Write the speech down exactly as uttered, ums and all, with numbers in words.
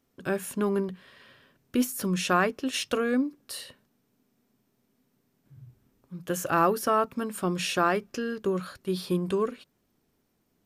Öffnungen bis zum Scheitel strömt und das Ausatmen vom Scheitel durch dich hindurch